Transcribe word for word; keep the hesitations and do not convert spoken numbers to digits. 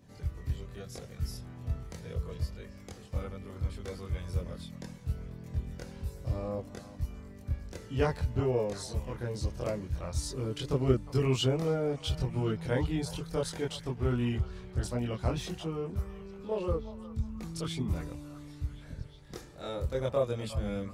tych w pobliżu Kielce, więc w tej okolicy tej też parę wędrówek nam się uda zorganizować. A jak było z organizatorami tras? Czy to były drużyny, czy to były kręgi instruktorskie, czy to byli tak zwani lokalsi, czy może coś innego? Tak naprawdę mieliśmy